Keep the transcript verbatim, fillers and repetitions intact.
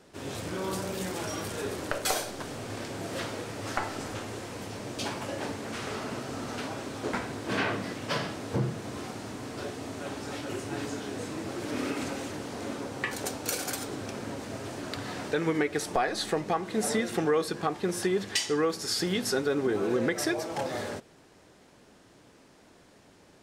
Then we make a spice from pumpkin seed, from roasted pumpkin seed. We roast the seeds and then we, we mix it.